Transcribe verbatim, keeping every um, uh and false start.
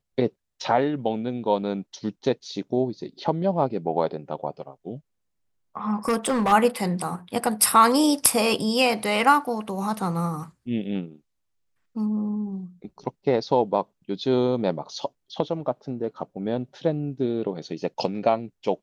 예, 잘 먹는 거는 둘째 치고 이제 현명하게 먹어야 된다고 하더라고. 아, 그거 좀 말이 된다. 약간 장이 제이의 뇌라고도 하잖아. 음, 음. 음, 그렇게 해서 막 요즘에 막 서, 서점 같은 데 가보면 트렌드로 해서 이제 건강 쪽